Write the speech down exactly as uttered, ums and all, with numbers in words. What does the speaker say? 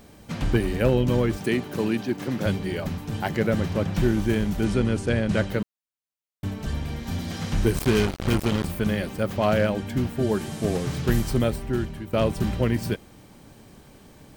The Illinois State Collegiate Compendium, academic lectures in business and economics. This is Business Finance F I L two forty for spring semester two thousand twenty-six.